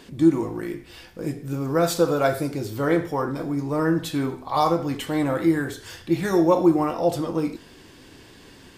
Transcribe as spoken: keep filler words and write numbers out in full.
due to a read. The rest of it, I think, is very important, that we learn to audibly train our ears to hear what we want to ultimately